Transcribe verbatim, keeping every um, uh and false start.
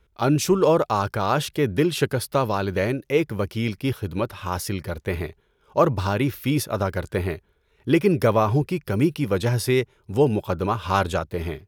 انشول اور آکاش کے دل شکستہ والدین ایک وکیل کی خدمت حاصل کرتے ہیں اور بھاری فیس ادا کرتے ہیں، لیکن گواہوں کی کمی کی وجہ سے وہ مقدمہ ہار جاتے ہیں۔